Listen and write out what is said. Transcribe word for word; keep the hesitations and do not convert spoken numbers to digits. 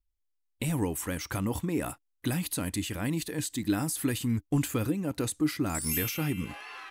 Aerofresh kann noch mehr. Gleichzeitig reinigt es die Glasflächen und verringert das Beschlagen der Scheiben.